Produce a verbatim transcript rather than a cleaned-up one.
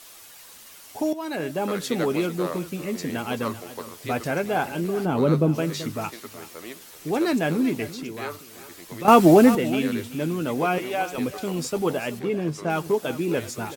Kowa na da damar cin moriyar dokokin 'yancin ɗan adam ba tare da an nuna wani bambanci ba. Wannan na nuni da cewa babu wani dalili na nuna wariya ga mutum saboda addininsa ko ƙabilarsa